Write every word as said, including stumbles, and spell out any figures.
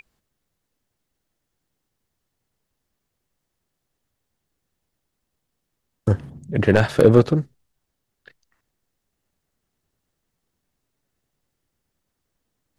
جناح في ايفرتون.